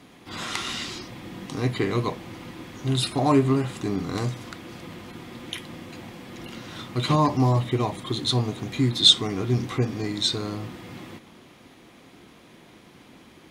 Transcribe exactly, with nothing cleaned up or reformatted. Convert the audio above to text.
Okay, I've got, there's five left in there. I can't mark it off because it's on the computer screen. I didn't print these uh,